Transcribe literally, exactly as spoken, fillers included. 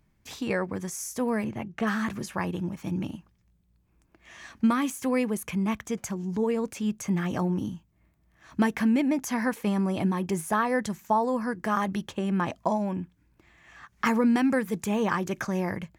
Here were the story that God was writing within me. My story was connected to loyalty to Naomi. My commitment to her family and my desire to follow her God became my own. I remember the day I declared,